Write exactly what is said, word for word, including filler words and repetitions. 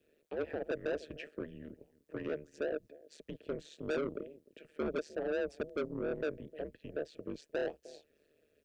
I have a message for you, Brienne said, speaking slowly to fill the silence of the room and the emptiness of his thoughts.